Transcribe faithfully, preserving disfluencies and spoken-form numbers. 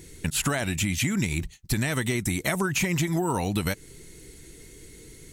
and strategies you need to navigate the ever-changing world of